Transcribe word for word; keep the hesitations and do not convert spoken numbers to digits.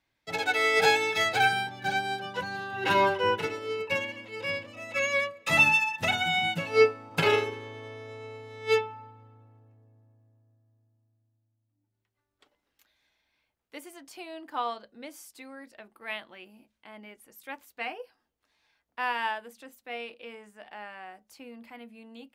This is a tune called Miss Stewart of Grantley, and it's a Strathspey. Uh, the Strathspey is a tune kind of unique